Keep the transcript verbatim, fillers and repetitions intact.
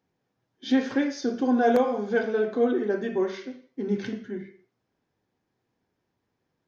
Jeffrey se tourne alors vers l'alcool et la débauche, et n'écrit plus.